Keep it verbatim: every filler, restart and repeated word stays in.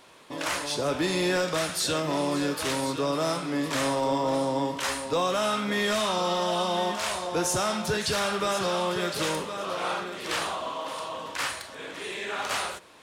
شبیه بچه های تو دارم میام دارم میام به سمت کربلای تو